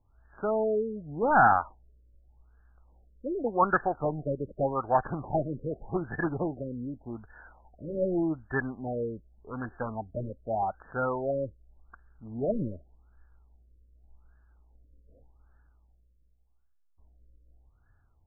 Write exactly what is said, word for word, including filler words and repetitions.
So, yeah. One of the wonderful things I discovered watching scientists play videos on YouTube, I didn't know anything about that, so, uh, yeah.